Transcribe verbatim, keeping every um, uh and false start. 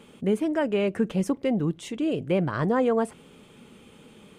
내 생각에 그 계속된 노출이 내 만화 영화